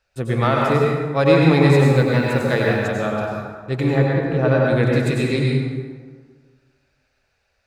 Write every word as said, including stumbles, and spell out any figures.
جو بیمار تھے اور ایک مہینے سے ان کا کینسر کا علاج چل رہا تھا، لیکن ہیکٹر کی حالت بگڑتی چلی گئی